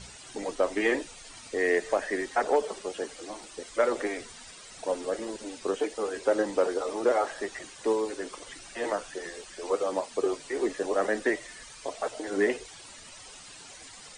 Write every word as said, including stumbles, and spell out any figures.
como también eh, facilitar otros proyectos, ¿no? Es claro que cuando hay un proyecto de tal envergadura hace que todo el ecosistema se, se vuelva más productivo, y seguramente a partir de